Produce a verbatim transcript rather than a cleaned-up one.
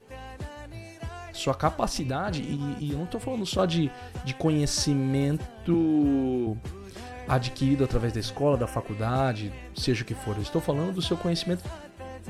Sua capacidade, e, e eu não tô falando só de, de conhecimento adquirido através da escola, da faculdade, seja o que for. Eu estou falando do seu conhecimento